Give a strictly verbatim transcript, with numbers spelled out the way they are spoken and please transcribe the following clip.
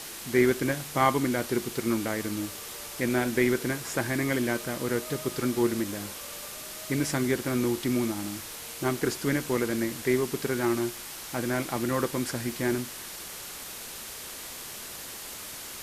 ദൈവത്തിന് പാപമില്ലാത്തൊരു പുത്രനുണ്ടായിരുന്നു. എന്നാൽ ദൈവത്തിന് സഹനങ്ങളില്ലാത്ത ഒരൊറ്റ പുത്രൻ പോലുമില്ല. ഇന്ന് സങ്കീർത്തനം നൂറ്റിമൂന്നാണ്. നാം ക്രിസ്തുവിനെ പോലെ തന്നെ ദൈവപുത്രരാണ്. അതിനാൽ അവനോടൊപ്പം സഹിക്കാനും